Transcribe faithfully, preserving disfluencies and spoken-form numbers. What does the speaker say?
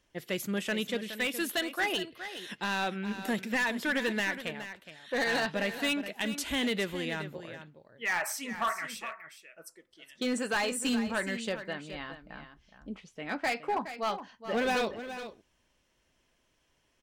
If they smush on each other's faces, then great. Um, like that, I'm sort of in that camp. Uh, but I think I'm tentatively on board. Yeah, scene partnership. That's good, Keenan. Keenan says, I scene partnership them. Yeah, yeah. Interesting. Okay, cool. Well, what about what about?